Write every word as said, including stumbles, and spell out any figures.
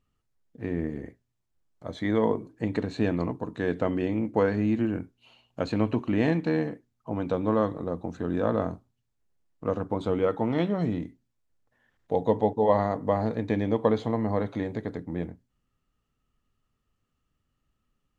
eh, ha sido en creciendo, ¿no? Porque también puedes ir haciendo tus clientes, aumentando la, la confiabilidad, la, la responsabilidad con ellos y poco a poco vas, vas entendiendo cuáles son los mejores clientes que te convienen.